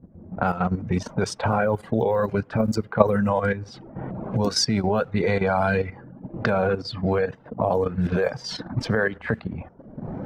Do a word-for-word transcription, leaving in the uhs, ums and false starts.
um, these, this tile floor with tons of color noise. We'll see what the A I does with all of this. It's very tricky.